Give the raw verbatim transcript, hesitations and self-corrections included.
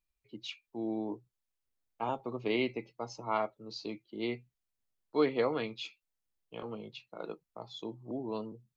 que, tipo, ah, aproveita que passa rápido, não sei o quê. Foi realmente, realmente, cara, passou voando.